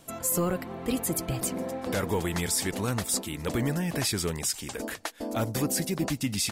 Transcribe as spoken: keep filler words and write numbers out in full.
сорок тридцать пять. Торговый мир Светлановский напоминает о сезоне скидок. От двадцати до пятидесяти